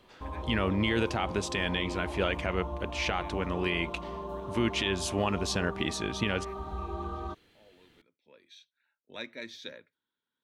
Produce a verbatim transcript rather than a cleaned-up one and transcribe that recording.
you know, near the top of the standings, and I feel like have a, a shot to win the league, Vooch is one of the centerpieces. You know, it's all over the place. Like I said,